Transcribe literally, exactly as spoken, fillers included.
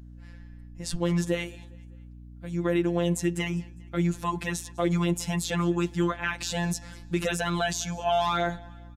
It's Wednesday. Are you ready to win today? Are you focused? Are you intentional with your actions? Because unless you are,